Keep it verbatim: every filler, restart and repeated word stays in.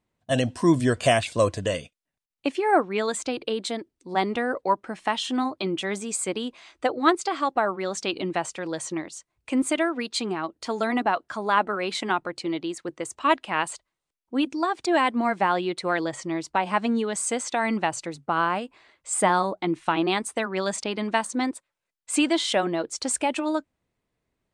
and improve your cash flow today. If you're a real estate agent, lender, or professional in Jersey City that wants to help our real estate investor listeners, consider reaching out to learn about collaboration opportunities with this podcast. We'd love to add more value to our listeners by having you assist our investors buy, sell, and finance their real estate investments. See the show notes to schedule a